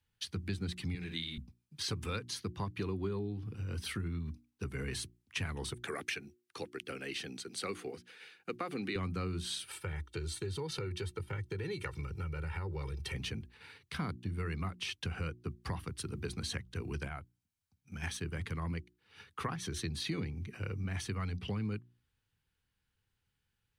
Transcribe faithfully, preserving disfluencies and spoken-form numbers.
The business community subverts the popular will uh, through the various channels of corruption, corporate donations and so forth. Above and beyond those factors, there's also just the fact that any government, no matter how well-intentioned, can't do very much to hurt the profits of the business sector without massive economic crisis ensuing, uh, massive unemployment,